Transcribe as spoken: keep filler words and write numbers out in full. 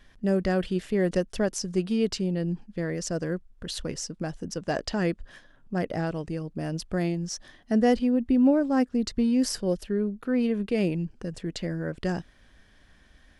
No doubt he feared that threats of the guillotine and various other persuasive methods of that type might addle the old man's brains, and that he would be more likely to be useful through greed of gain than through terror of death.